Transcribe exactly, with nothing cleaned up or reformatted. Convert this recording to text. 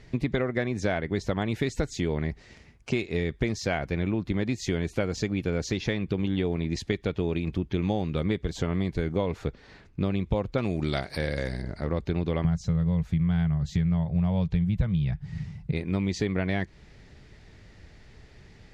per organizzare questa manifestazione che, eh, pensate, nell'ultima edizione è stata seguita da seicento milioni di spettatori in tutto il mondo. A me personalmente del golf non importa nulla, eh, avrò tenuto la mazza da golf in mano sì e no una volta in vita mia e non mi sembra neanche